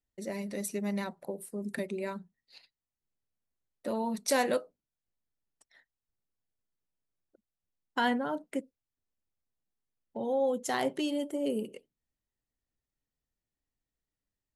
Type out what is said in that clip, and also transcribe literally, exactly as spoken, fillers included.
जाए, तो इसलिए मैंने आपको फोन कर लिया। तो चलो। खाना कि... ओ, चाय पी रहे थे?